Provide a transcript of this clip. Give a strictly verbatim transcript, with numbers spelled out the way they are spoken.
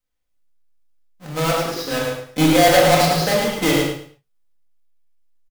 Nossa Senhora. E era a nossa C L T.